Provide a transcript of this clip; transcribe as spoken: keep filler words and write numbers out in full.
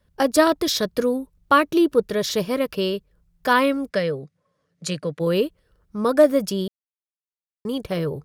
अजातशत्रु पाटलिपुत्र शहर खे क़ाइमु कयो, जेको पोइ मगध जी राॼधानी ठहियो।